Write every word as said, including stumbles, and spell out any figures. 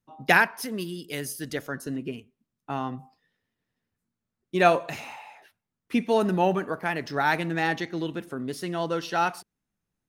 that to me is the difference in the game. Um, you know, people in the moment were kind of dragging the Magic a little bit for missing all those shots.